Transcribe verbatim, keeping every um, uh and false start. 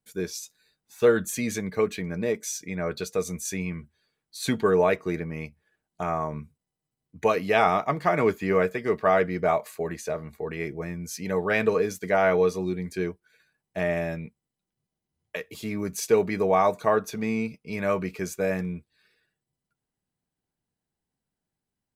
this third season coaching the Knicks, you know, it just doesn't seem super likely to me. Um, but yeah, I'm kind of with you. I think it would probably be about forty-seven, forty-eight wins. You know, Randall is the guy I was alluding to, and he would still be the wild card to me, you know, because then